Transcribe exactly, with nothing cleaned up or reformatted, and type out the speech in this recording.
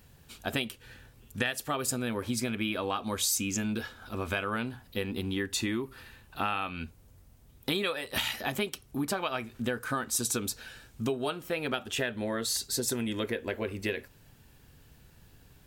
I think that's probably something where he's going to be a lot more seasoned of a veteran in, in year two. Um, and, you know, it, I think we talk about like their current systems. The one thing about the Chad Morris system, when you look at like what he did at